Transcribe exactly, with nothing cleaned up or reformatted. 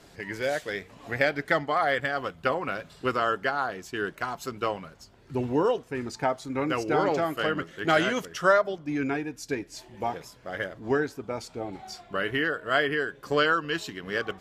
Exactly. We had to come by and have a donut with our guys here at Cops and Donuts. The world famous Cops and Donuts, the downtown Claremont. Exactly. Now you've traveled the United States, Buck. Yes, I have. Where's the best donuts? Right here, right here, Clare, Michigan. We had to